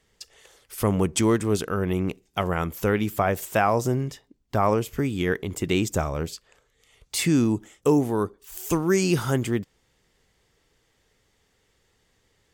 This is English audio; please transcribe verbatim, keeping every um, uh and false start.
from what George was earning around thirty-five thousand dollars per year in today's dollars to over three hundred